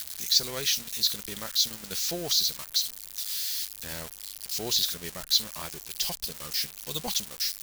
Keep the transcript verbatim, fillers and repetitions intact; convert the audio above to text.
The acceleration is going to be a maximum and the force is a maximum. Now, the force is going to be a maximum either at the top of the motion or the bottom motion.